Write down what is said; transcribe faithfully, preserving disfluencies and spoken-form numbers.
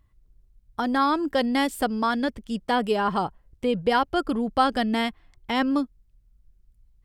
अनाम कन्नै सम्मानत कीता गेआ हा ते ब्यापक रूपा कन्नै ऐम्म.